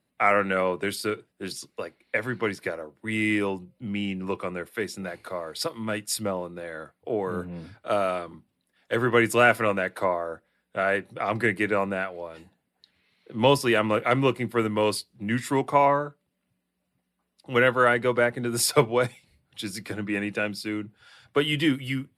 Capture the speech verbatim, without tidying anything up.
I don't know. There's a there's like everybody's got a real mean look on their face in that car. Something might smell in there, or mm-hmm. um, everybody's laughing on that car. I I'm gonna get on that one. Mostly, I'm like I'm looking for the most neutral car. Whenever I go back into the subway, which isn't going to be anytime soon, but you do you